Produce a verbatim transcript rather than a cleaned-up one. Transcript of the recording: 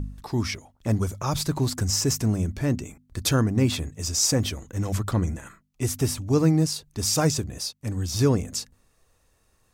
crucial. And with obstacles consistently impending, determination is essential in overcoming them. It's this willingness, decisiveness, and resilience